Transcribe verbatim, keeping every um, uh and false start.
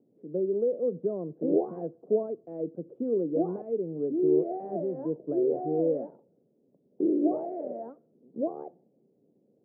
The Little John fish what? has quite a peculiar what? mating ritual yeah. as is displayed yeah. here. Yeah. What?